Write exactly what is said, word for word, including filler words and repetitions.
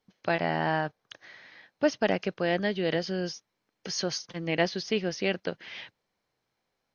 para, pues para que puedan ayudar a sus, pues, sostener a sus hijos, ¿cierto?